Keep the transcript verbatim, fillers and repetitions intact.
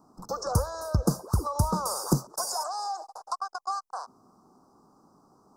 Put your hand